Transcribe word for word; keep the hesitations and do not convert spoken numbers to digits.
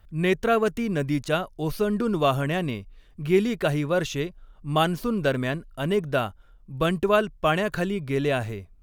नेत्रावती नदीच्या ओसंडून वाहण्याने गेली काही वर्षे मान्सून दरम्यान अनेकदा बंटवाल पाण्याखाली गेले आहे.